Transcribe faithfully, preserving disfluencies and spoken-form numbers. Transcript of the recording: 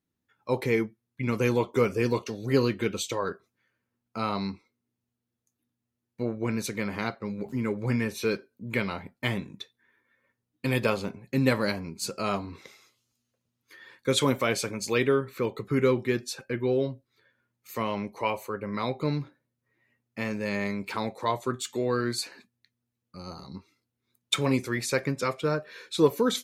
okay, you know, they look good. They looked really good to start. Um, but when is it going to happen? You know, when is it going to end? And it doesn't. It never ends. Um, goes twenty-five seconds later, Phil Caputo gets a goal from Crawford and Malcolm. And then Cal Crawford scores um, twenty-three seconds after that. So the first